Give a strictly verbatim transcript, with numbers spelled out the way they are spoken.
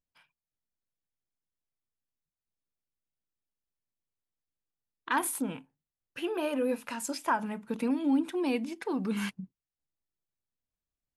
Assim, primeiro eu ia ficar assustada, né? Porque eu tenho muito medo de tudo.